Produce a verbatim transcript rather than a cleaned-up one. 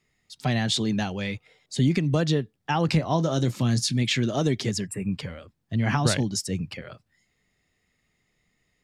financially in that way. So you can budget, allocate all the other funds to make sure the other kids are taken care of and your household right. is taken care of.